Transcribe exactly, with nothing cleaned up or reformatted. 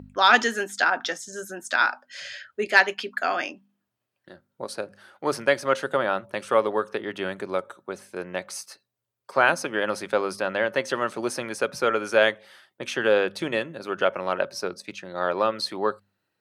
law doesn't stop. Justice doesn't stop. We got to keep going. Yeah, well said. Well, listen, thanks so much for coming on. Thanks for all the work that you're doing. Good luck with the next class of your N L C Fellows down there. And thanks everyone for listening to this episode of The Zag. Make sure to tune in as we're dropping a lot of episodes featuring our alums who work